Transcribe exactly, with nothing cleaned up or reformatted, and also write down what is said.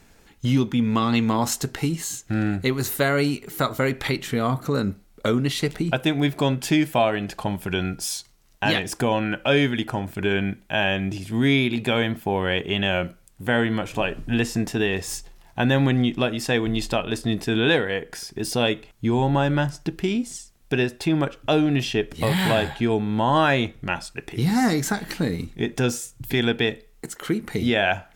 you'll be my masterpiece. Mm. It was very, felt very patriarchal and ownership-y. I think we've gone too far into confidence, and yeah. it's gone overly confident, and he's really going for it in a very much like, listen to this. And then when you, like you say, when you start listening to the lyrics, it's like, you're my masterpiece, but there's too much ownership yeah. of like, you're my masterpiece. Yeah, exactly. It does feel a bit... It's creepy. Yeah.